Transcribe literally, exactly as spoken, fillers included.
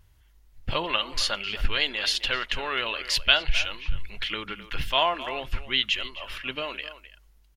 Poland's and Lithuania's territorial expansion included the far north region of Livonia.